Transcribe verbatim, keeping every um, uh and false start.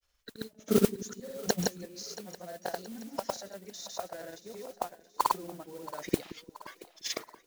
La producció de bullets de metal·lina fa servir separació per cromatografia.